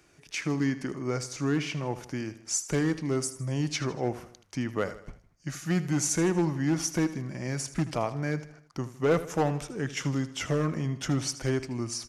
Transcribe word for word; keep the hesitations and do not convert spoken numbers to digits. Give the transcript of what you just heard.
actually the illustration of the stateless nature of the web. If we disable viewState in A S P dot net, the web forms actually turn into stateless